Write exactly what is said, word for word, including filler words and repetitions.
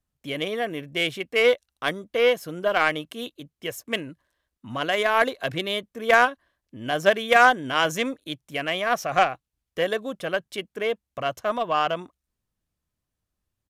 इत्यनेन निर्देशिते अन्टे सुन्दराणिकी इत्यस्मिन् मलयाळिअभिनेत्र्या नज़रिया नाज़िम् इत्यनया सह तेलुगुचलच्चित्रे प्रथमवारम्